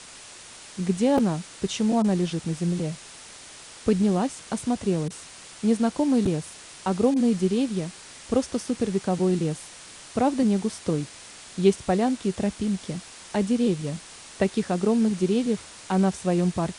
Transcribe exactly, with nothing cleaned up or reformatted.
Где она? Почему она лежит на земле? Поднялась, осмотрелась. Незнакомый лес, огромные деревья, просто супервековой лес. Правда, не густой. Есть полянки и тропинки, а деревья. Таких огромных деревьев она в своем парке